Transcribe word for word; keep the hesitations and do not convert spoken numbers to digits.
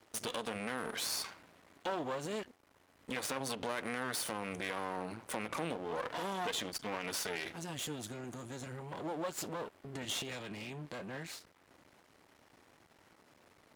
It's the other nurse. Oh, was it? Yes, that was a black nurse from the um from the coma ward oh, that she was going to see. I thought she was going to go visit her mom. What, what's what? Did she have a name? That nurse?